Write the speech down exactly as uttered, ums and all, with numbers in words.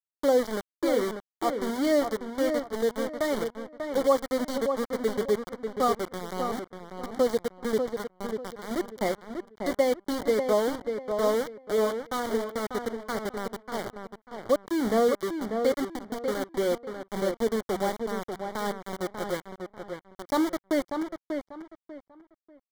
closing the queue after years and years of delivering famous. It wasn't individual problem because of the in this case, did they achieve their goals, their goals, or finally started to find it? What do you know is seventy people are dead and they're heading for one time to progress. Some of the quiz, some of the quiz, some of the quiz, some of the quiz.